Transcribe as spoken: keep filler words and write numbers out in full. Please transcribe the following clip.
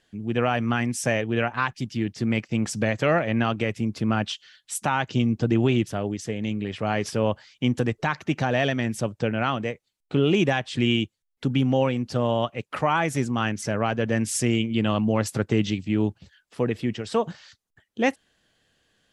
with the right mindset, with the right attitude to make things better and not getting too much stuck into the weeds, how we say in English, right? So into the tactical elements of turnaround that could lead actually to be more into a crisis mindset rather than seeing, you know, a more strategic view for the future. So let's